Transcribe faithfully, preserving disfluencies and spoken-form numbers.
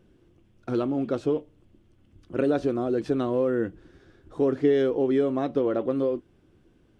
Hablamos de un caso relacionado al ex senador Jorge Oviedo Mato, ¿verdad? Cuando